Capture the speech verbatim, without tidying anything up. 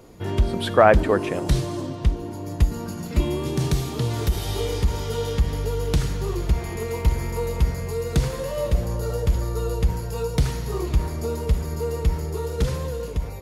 Subscribe to our channel.